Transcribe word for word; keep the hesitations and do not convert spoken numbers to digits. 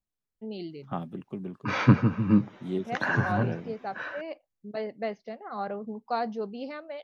मील देती हाँ, बिल्कुल, बिल्कुल। ये है सबसे ना? बेहतर और है। इसके हिसाब से बे बेस्ट है ना और उनका जो भी है हमें